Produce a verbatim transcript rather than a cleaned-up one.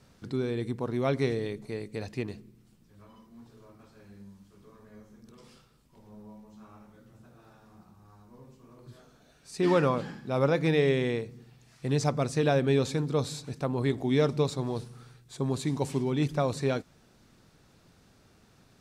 virtud del equipo rival que, que, que las tiene. Sí, bueno, la verdad que en esa parcela de mediocentros estamos bien cubiertos, somos, somos cinco futbolistas, o sea...